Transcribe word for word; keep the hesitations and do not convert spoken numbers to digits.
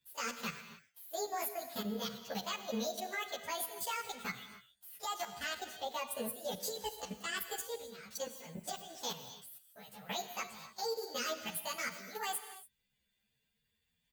dot com. Seamlessly connect with every major marketplace and shopping cart. Schedule package pickups and see your cheapest and fastest shipping options from different carriers, with rates up to eighty-nine percent off U S